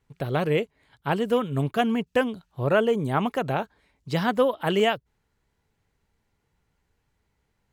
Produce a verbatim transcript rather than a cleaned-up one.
ᱛᱟᱞᱟᱨᱮ ᱟᱞᱮ ᱫᱚ ᱱᱚᱝᱠᱟᱱ ᱢᱤᱫᱴᱟᱝ ᱦᱚᱨᱟ ᱞᱮ ᱧᱟᱢ ᱟᱠᱟᱫᱟ ᱡᱟᱦᱟᱸ ᱫᱚ ᱟᱞᱮᱭᱟᱜ